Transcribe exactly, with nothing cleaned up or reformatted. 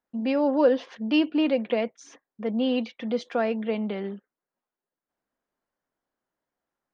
Beowulf deeply regrets the need to destroy Grendel.